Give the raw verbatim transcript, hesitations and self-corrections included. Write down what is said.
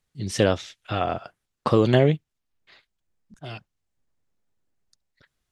instead of uh, culinary. Uh,